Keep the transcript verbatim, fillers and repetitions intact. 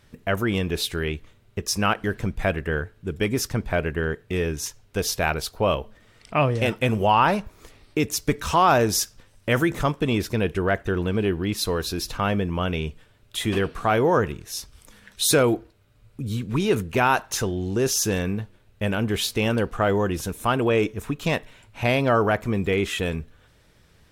Every industry, it's not your competitor. The biggest competitor is the status quo. Oh, yeah. And, and why? It's because every company is going to direct their limited resources, time and money to their priorities. So we have got to listen and understand their priorities and find a way, if we can't hang our recommendation